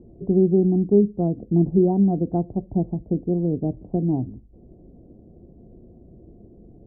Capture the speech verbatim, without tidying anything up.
Dwi ddim yn gwybod, mae'n rhy anodd i gael popeth at ei gilydd ers llynedd.